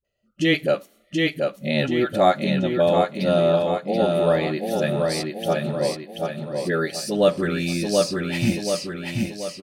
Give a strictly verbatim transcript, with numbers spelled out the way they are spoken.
Jacob, Jacob, and we were talking about uh, all variety of things, variety of things, various celebrities, celebrities, celebrities.